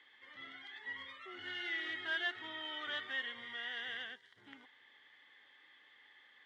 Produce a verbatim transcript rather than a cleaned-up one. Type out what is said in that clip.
Ditele pure per me.